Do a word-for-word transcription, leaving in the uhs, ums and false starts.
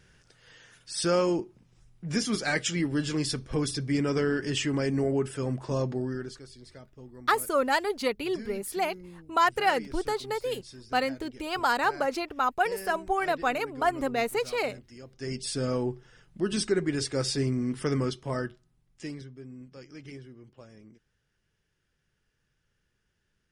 So this was actually originally supposed to be another issue of my Norwood Film Club where we were discussing Scott Pilgrim. આ સોનાનો જટિલ bracelet માત્ર અદ્ભુત જ નથી, પરંતુ તે મારા બજેટમાં પણ સંપૂર્ણપણે બંધ બેસે છે. The update, so we're just going to be discussing, for the most part, things we've been like the games we've been playing.